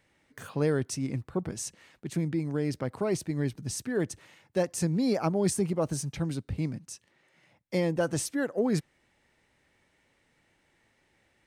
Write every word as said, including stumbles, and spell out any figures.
clarity and purpose between being raised by Christ, being raised by the Spirit, that to me, I'm always thinking about this in terms of payment, and that the Spirit always